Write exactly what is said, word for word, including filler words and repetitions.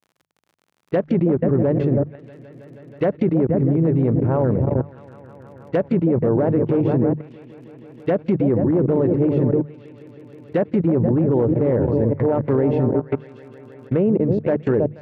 Deputy of Prevention, Deputy of Community Empowerment, Deputy of Eradication, Deputy of Rehabilitation, Deputy of Legal Affairs and Cooperation, Main Inspectorate.